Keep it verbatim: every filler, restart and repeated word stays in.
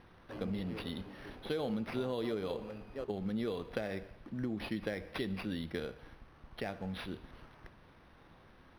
这个面积，所以我们之后又有我们又有在陆续在建置一个加工室。